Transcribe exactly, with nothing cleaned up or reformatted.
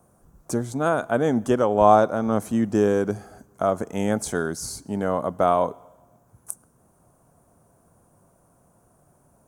there's not, I didn't get a lot, I don't know if you did, of answers, you know, about